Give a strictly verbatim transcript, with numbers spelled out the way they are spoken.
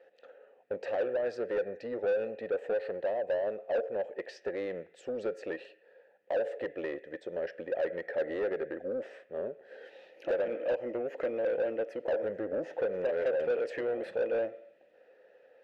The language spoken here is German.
Und teilweise werden die Rollen, die davor schon da waren, auch noch extrem zusätzlich aufgebläht, wie zum Beispiel die eigene Karriere, der Beruf. Ne? Ja, dann auch im Beruf können neue Rollen dazukommen. Auch im Beruf können neue Rollen dazukommen. Führungsrolle.